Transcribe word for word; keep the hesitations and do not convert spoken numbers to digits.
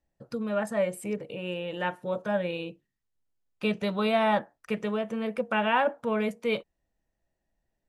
tú me vas a decir eh, la cuota de que te voy a, que te voy a tener que pagar por este